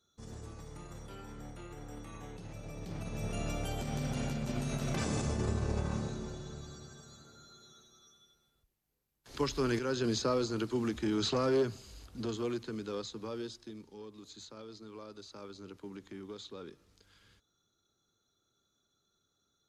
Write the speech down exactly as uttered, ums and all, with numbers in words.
Poštovani građani Savezne Republike Jugoslavije, dozvolite mi da vas obavijestim o odluci Savezne vlade Savezne Republike Jugoslavije.